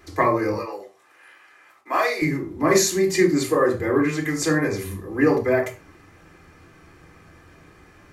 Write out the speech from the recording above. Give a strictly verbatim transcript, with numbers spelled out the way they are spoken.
It's probably a little... My my sweet tooth as far as beverages are concerned has reeled back